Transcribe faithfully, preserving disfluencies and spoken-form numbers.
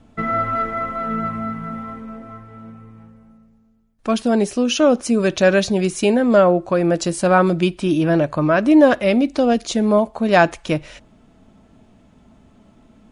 Poštovani slušaoci, u večerašnjim visinama u kojima će sa vama biti Ivana Komadina emitovat ćemo koljatke.